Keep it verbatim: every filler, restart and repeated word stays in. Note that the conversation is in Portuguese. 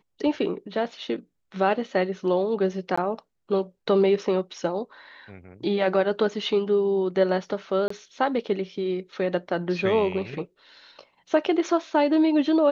Enfim, já assisti várias séries longas e tal. Não tô meio sem opção. Uhum. E agora eu tô assistindo The Last of Us, sabe aquele que foi adaptado do jogo, Sim. enfim. Só que ele só sai domingo de